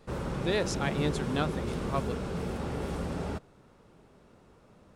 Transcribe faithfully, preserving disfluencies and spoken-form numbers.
This I answered nothing in public.